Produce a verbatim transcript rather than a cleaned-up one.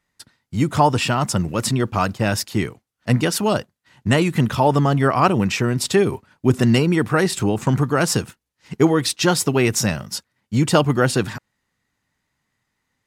You call the shots on what's in your podcast queue. And guess what? Now you can call them on your auto insurance too with the Name Your Price tool from Progressive. It works just the way it sounds. You tell Progressive how